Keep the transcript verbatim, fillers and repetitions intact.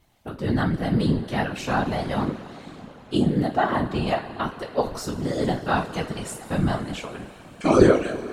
Och du nämnde minkar och sjölejon. Innebär det att det också blir en ökad risk för människor? Ja, det gör det.